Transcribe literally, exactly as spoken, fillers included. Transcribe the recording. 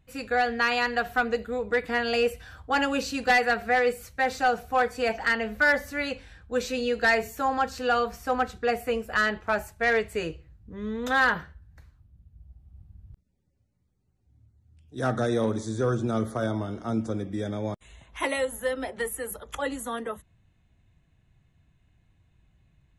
It's your girl Nyanda from the group Brick and Lace. Want to wish you guys a very special fortieth anniversary. Wishing you guys so much love, so much blessings and prosperity. Mwah. Yaga yo, this is the original fireman Anthony B and I want. Hello Zim, this is Xoli Zondo.